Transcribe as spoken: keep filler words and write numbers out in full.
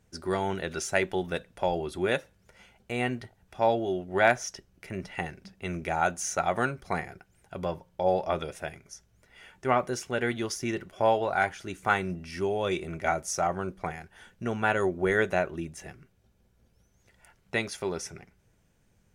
has grown a disciple that Paul was with, and Paul will rest content in God's sovereign plan above all other things. Throughout this letter, you'll see that Paul will actually find joy in God's sovereign plan, no matter where that leads him. Thanks for listening.